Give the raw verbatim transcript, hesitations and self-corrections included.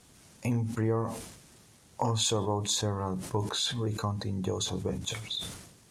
Imprior also wrote several books recounting Joe's adventures.